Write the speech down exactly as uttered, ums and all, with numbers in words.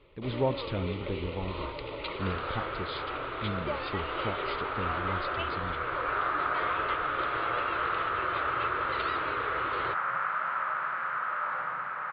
It was Rod's turn with a big revolver, a more practiced aim sort of clutched at David Weston's arm.